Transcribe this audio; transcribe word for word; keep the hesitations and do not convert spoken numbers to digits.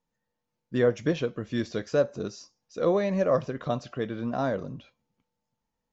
The Archbishop refused to accept this, so Owain had Arthur consecrated in Ireland.